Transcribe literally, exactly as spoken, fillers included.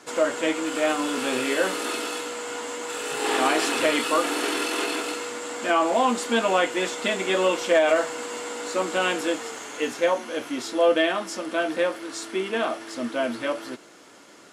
Start taking it down a little bit here. Nice taper. Now on a long spindle like this, you tend to get a little chatter. Sometimes it's, it's helped if you slow down. Sometimes it helps it speed up. Sometimes it helps it